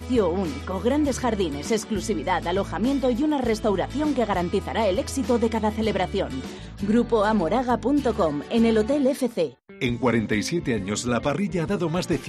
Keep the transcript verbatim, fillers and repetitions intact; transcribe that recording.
Espacio único, grandes jardines, exclusividad, alojamiento y una restauración que garantizará el éxito de cada celebración. Grupo amoraga punto com, en el Hotel F C. En cuarenta y siete años, La Parrilla ha dado más de